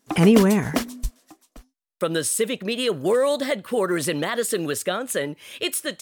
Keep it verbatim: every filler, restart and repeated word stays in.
anywhere. From the Civic Media World Headquarters in Madison, Wisconsin, it's the